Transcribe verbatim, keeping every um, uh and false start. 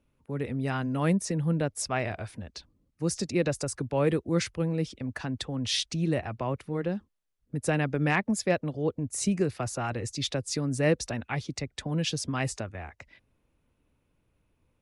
wurde im Jahr neunzehnhundertzwei eröffnet. Wusstet ihr, dass das Gebäude ursprünglich im Kanton Stiele erbaut wurde? Mit seiner bemerkenswerten roten Ziegelfassade ist die Station selbst ein architektonisches Meisterwerk.